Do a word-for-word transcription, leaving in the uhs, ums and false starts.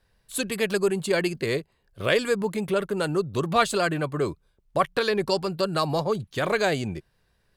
Bus టిక్కెట్ల గురించి అడిగితే railway booking clerk నన్ను దుర్భాషలాడినప్పుడు పట్టలేని కోపంతో నా మొహం ఎర్రగా అయింది.